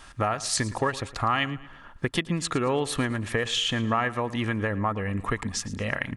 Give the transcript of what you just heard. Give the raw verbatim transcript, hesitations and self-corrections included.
Thus, in course of time, the kittens could all swim and fish and rivaled even their mother in quickness and daring.